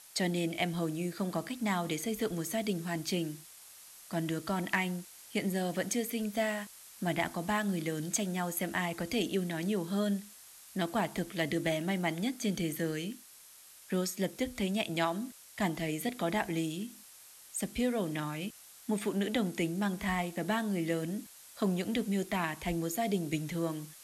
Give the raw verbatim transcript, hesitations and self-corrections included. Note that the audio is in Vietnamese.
cho nên em hầu như không có cách nào để xây dựng một gia đình hoàn chỉnh. Còn đứa con anh hiện giờ vẫn chưa sinh ra mà đã có ba người lớn tranh nhau xem ai có thể yêu nó nhiều hơn. Nó quả thực là đứa bé may mắn nhất trên thế giới. Rose lập tức thấy nhẹ nhõm, cảm thấy rất có đạo lý. Shapiro nói, một phụ nữ đồng tính mang thai và ba người lớn không những được miêu tả thành một gia đình bình thường,